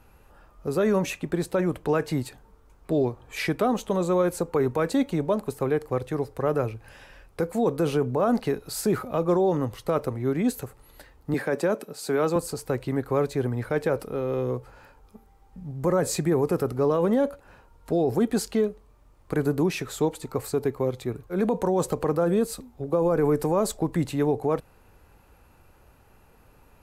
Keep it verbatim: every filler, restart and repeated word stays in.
Заемщики перестают платить по счетам, что называется, по ипотеке, и банк выставляет квартиру в продаже. Так вот, даже банки с их огромным штатом юристов не хотят связываться с такими квартирами, не хотят э, брать себе вот этот головняк по выписке предыдущих собственников с этой квартиры. Либо просто продавец уговаривает вас купить его квартиру.